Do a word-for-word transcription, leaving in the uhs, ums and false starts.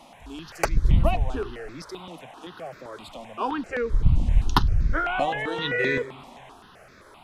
Needs to be careful right here. He's dealing with a pickoff artist on the oh and two. Ball bringing, dude.